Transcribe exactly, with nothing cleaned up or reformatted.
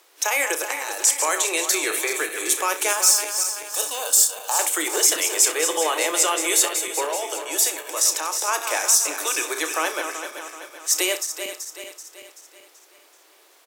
Tired of ads barging into your favorite news podcasts? Good news. Ad-free listening is available on Amazon Music for all the music plus top podcasts included with your Prime membership. Stay up, stay up, stay up, stay up.